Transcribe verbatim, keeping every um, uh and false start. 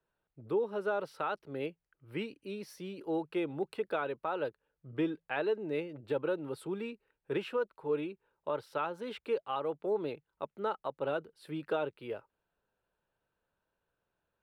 दो हजार सात में, वीईसीओ के मुख्य कार्यपालक बिल एलन ने जबरन वसूली, रिश्वतखोरी और साजिश के आरोपों में अपना अपराध स्वीकार किया।